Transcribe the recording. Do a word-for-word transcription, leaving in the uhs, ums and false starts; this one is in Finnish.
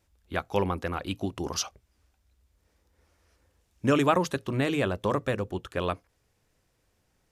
ja kolmantena ikuturso. Ne oli varustettu neljällä torpedoputkella